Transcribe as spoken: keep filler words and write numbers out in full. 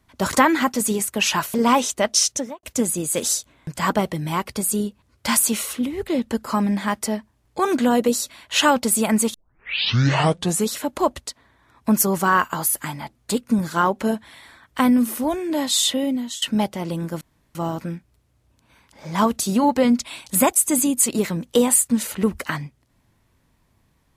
Doch dann hatte sie es geschafft. Erleichtert streckte sie sich. Und dabei bemerkte sie, dass sie Flügel bekommen hatte. Ungläubig schaute sie an sich. Sie hatte sich verpuppt. Und so war aus einer dicken Raupe ein wunderschöner Schmetterling geworden. Laut jubelnd setzte sie zu ihrem ersten Flug an.